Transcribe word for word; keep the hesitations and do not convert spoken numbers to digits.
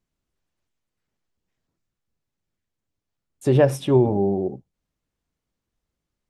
Você já assistiu.